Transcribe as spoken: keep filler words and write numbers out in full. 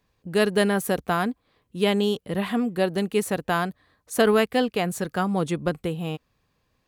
گردنہ سرطان یعنی رحم گردن کے سرطان سروایکل کینسر کا موجب بنتے ہیں۔